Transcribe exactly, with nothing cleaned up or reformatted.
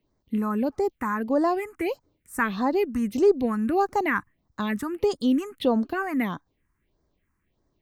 ᱞᱚᱞᱚᱛᱮ ᱛᱟᱨ ᱜᱚᱞᱟᱣ ᱮᱱᱛᱮ ᱥᱟᱦᱟᱨ ᱨᱮ ᱵᱤᱡᱽᱞᱤ ᱵᱚᱱᱫᱚ ᱟᱠᱟᱱᱟ ᱟᱧᱡᱚᱢᱛᱮ ᱤᱧᱤᱧ ᱪᱚᱢᱠᱟᱣ ᱮᱱᱟ ᱾